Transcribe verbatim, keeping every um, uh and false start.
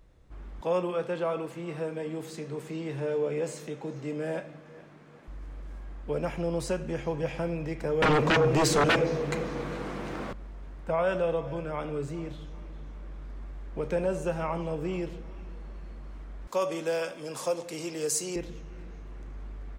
قالوا أتجعل فيها من يفسد فيها ويسفك الدماء ونحن نسبح بحمدك ونقدس لك. تعالى ربنا عن وزير وتنزه عن نظير، قبل من خلقه اليسير